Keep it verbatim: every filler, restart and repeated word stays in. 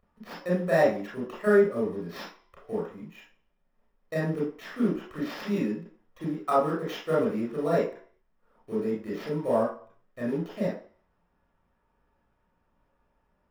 and baggage were carried over this portage, and the troops proceeded to the other extremity of the lake, where they disembarked and encamped.